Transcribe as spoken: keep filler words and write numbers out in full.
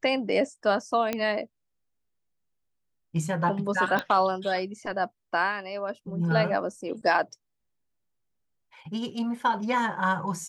entender as situações, né? E se Como você adaptar. tá falando aí de se adaptar, né? Eu acho muito Aham. legal, assim, o gato. E, e me fala, e a, a- os,